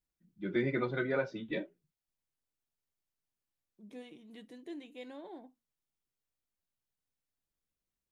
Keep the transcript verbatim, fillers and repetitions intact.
Yo te dije que no servía la silla. Yo, yo te entendí que no.